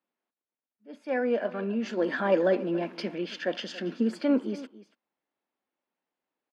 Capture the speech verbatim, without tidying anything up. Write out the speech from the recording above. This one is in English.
This area of unusually high lightning activity stretches from Houston east